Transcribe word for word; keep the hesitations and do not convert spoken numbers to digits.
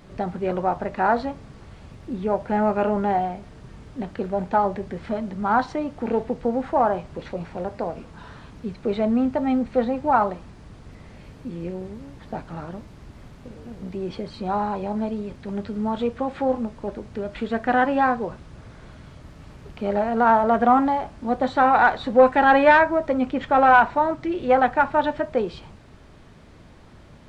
Então podia levar para casa e o cão agarrou na, naquele vantal de, de, de massa e correu para o povo fora. Depois foi um falatório. E depois a mim também me fez igual. E eu, está claro, um dia disse assim, ah, ó Maria, tu não te demores a ir para o forno, que tu é preciso acarrar a água. Que ela, ela, a ladrona, bota só, se vou acarrar a água, tenho que ir buscar lá à fonte e ela cá faz a fateixa.